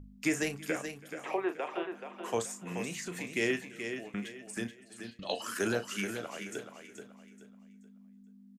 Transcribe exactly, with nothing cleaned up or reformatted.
gesenkt werden. Tolle Sache, kosten nicht so viel Geld und sind auch relativ leise.